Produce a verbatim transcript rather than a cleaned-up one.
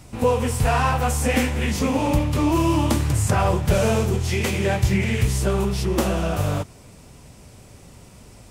O povo estava sempre junto, saudando o dia de São João.